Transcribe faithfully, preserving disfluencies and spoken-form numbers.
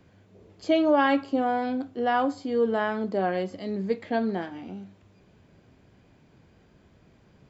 Cheng Wai Keung, Lau Siew Lang Doris and Vikram Nair.